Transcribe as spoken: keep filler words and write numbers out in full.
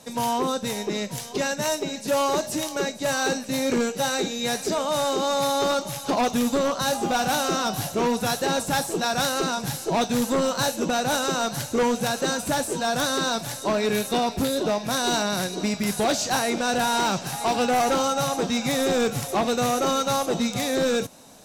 Madeni gene nicatime geldir qayyacan Aduvu ezberem rozada seslerem Aduvu ezberem rozada seslerem Ayrı kapıda men bibi baş eğmerem Ağlaran am digir, ağlaran am digir